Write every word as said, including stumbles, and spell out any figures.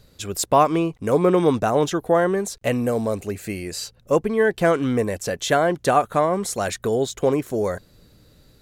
with SpotMe, no minimum balance requirements, and no monthly fees. Open your account in minutes at chime.com slash goals24.